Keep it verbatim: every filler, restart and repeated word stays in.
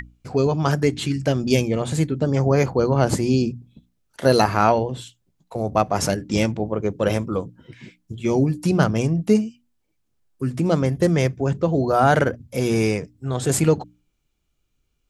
juegos más de chill también. Yo no sé si tú también juegues juegos así relajados, como para pasar el tiempo, porque por ejemplo, yo últimamente, últimamente me he puesto a jugar, eh, no sé si lo